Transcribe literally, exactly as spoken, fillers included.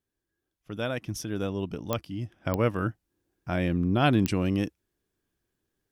For that, I consider that a little bit lucky. However, I am not enjoying it